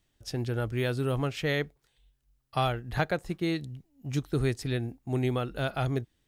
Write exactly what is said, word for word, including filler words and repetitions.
আছেন জনাব রিয়াজুর রহমান সাহেব, আর ঢাকা থেকে যুক্ত হয়েছিলেন মুনিম আহমেদ